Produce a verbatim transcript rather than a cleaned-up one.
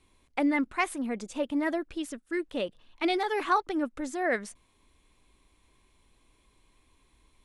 and then pressing her to take another piece of fruitcake and another helping of preserves.